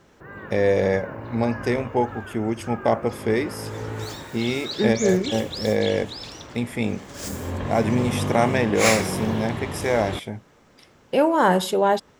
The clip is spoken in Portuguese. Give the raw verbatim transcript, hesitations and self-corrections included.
é, manter um pouco o que o último Papa fez e, é, Uhum. é, é, enfim, administrar melhor, assim, né? O que que você acha? Eu acho, eu acho.